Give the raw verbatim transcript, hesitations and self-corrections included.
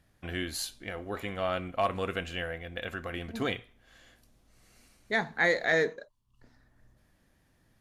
who's, you know, working on automotive engineering and everybody in between. Yeah, I, I